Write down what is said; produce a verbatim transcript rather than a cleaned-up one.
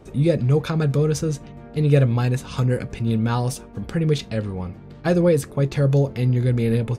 You get no combat bonuses, and you get a minus one hundred opinion malice from pretty much everyone. Either way, it's quite terrible, and you're going to be unable